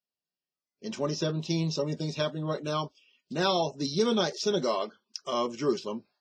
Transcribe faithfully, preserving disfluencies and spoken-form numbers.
In twenty seventeen, so many things happening right now. Now, the Yemenite synagogue of Jerusalem,